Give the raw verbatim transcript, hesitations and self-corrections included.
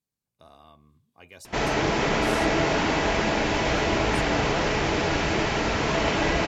um, I guess.